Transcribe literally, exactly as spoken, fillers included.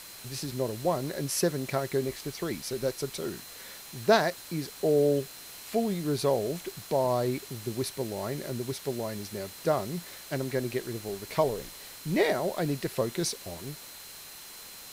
This is not a one, and seven can't go next to three, so that's a two. That is all fully resolved by the whisper line, and the whisper line is now done, and I'm going to get rid of all the colouring. Now I need to focus on